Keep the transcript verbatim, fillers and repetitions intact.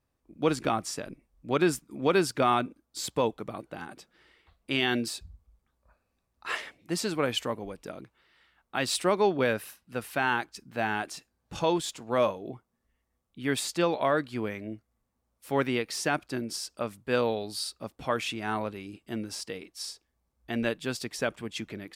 what has God said? What is what has God spoke about that? And this is what I struggle with, Doug. I struggle with the fact that post-Roe, you're still arguing for the acceptance of bills of partiality in the states, and that just accept what you can